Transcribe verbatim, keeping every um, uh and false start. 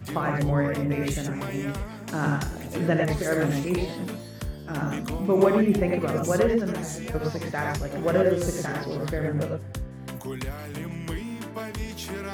find more innovation, I mean, uh, than experimentation. Um, but what do you think about what is the message of success? Like, what is a successful experiment?